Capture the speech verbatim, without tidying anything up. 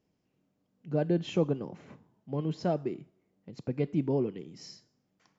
Garden Stroganoff Monsunabe and Spaghetti Bolognese